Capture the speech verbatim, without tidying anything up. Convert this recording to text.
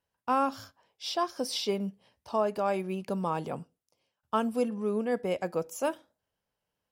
Ach, seachas sin tá ag éirí go mailim. An bhfuil rún ar bith agutsa?